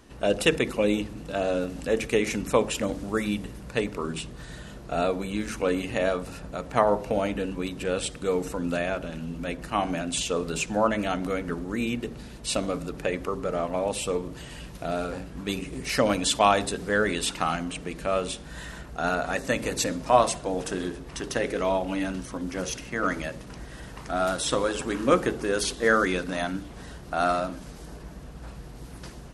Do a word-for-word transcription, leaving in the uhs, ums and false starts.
Uh, typically, uh, education folks don't read papers. Uh, we usually have a PowerPoint and we just go from that and make comments. So this morning I'm going to read some of the paper, but I'll also uh, be showing slides at various times because uh, I think it's impossible to, to take it all in from just hearing it. Uh, so as we look at this area then, uh,